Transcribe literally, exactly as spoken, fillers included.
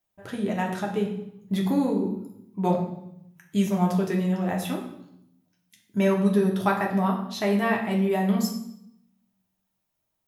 pris, elle a attrapé. Du coup, bon, ils ont entretenu une relation. Mais au bout de trois à quatre mois, Shaina, elle lui annonce